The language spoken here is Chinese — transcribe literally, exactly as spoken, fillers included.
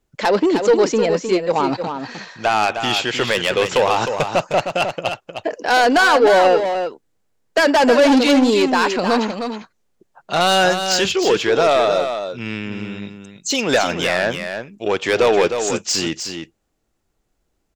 凯文，你做过新年的计划吗？那必须是每年都做啊。呃，那我淡淡的问一句，你达成了吗？呃，其实我觉得，嗯，近两年，我觉得我自己